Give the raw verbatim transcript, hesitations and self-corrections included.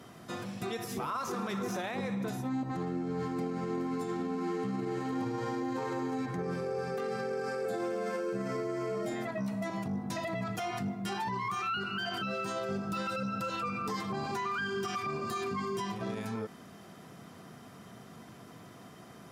Jetzt war's einmal Zeit, dass